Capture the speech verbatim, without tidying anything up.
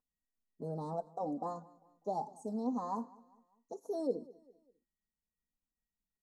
ดูนะว่าตรงป่ะแกะใช่ไหมคะก็คือ